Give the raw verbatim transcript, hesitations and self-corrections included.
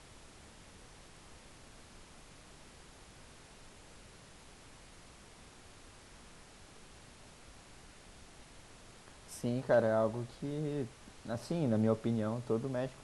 Sim, cara, é algo que, assim, na minha opinião, todo médico